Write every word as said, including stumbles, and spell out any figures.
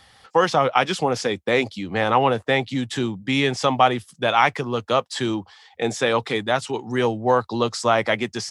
First, I, I just want to say thank you, man. I want to thank you to being somebody that I could look up to and say, okay, that's what real work looks like. I get to